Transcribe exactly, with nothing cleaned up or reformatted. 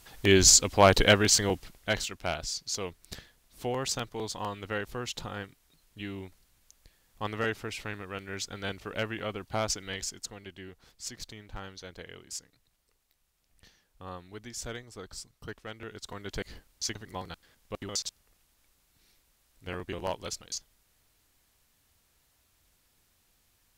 is applied to every single extra pass. So four samples on the very first time you, on the very first frame it renders, and then for every other pass it makes, it's going to do sixteen times anti-aliasing. Um, with these settings, like click render, it's going to take significantly longer, but there will be a lot less noise.